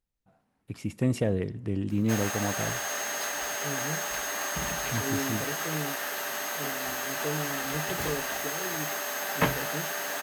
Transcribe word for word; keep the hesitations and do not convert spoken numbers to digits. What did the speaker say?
existencia de- del dinero como tal. Ujú. No sé Y me si... parece un, un tema muy controversial y interesante.